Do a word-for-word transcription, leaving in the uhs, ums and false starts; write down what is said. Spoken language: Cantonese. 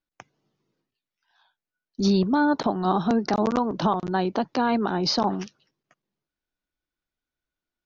姨媽同我去九龍塘利德街買餸